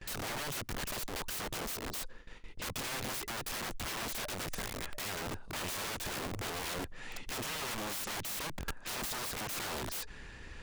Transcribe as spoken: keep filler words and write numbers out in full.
And then he purchased books and pencils. He carried his irritated powers to everything, and, like Zoltan, the lion, he generally used like sheep, hassles, and frogs.